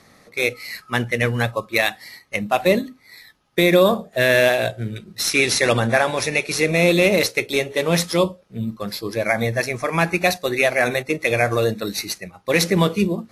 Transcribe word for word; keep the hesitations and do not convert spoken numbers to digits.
que mantener una copia en papel, pero eh, si se lo mandáramos en X M L, este cliente nuestro, con sus herramientas informáticas, podría realmente integrarlo dentro del sistema. Por este motivo,